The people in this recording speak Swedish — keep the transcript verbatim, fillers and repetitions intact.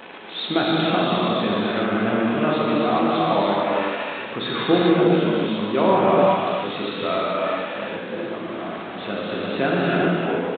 smärtsamt att se de här människorna som inte alls har positioner som, som jag har haft de sista senaste decennierna på